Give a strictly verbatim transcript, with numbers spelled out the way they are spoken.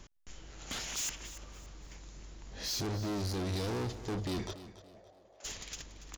Сергей Завьялов «Побег».